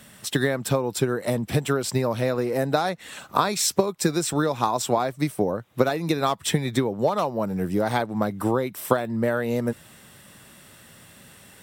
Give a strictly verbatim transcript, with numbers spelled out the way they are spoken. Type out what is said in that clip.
Instagram Total Tutor, and Pinterest Neil Haley. And I I spoke to this Real Housewife before, but I didn't get an opportunity to do a one-on-one interview I had with my great friend Mary Amon.